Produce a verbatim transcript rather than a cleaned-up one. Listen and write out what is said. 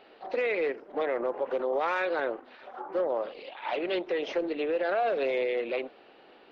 Bueno, no porque no hagan, no, hay una intención deliberada de la